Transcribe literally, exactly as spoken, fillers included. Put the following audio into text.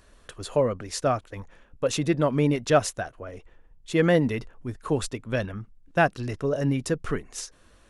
It was horribly startling, but she did not mean it just that way. She amended, with caustic venom, "That little Anita Prince."